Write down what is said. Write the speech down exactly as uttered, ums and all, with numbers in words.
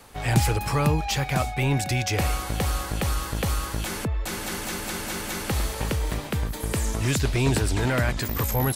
And for the pro, check out Beams D J. Use the Beams as an interactive performance